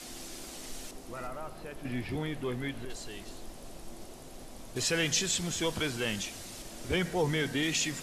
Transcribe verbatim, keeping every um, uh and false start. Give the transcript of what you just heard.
Guarará, sete de junho de dois mil e dezesseis. Excelentíssimo senhor presidente, venho por meio deste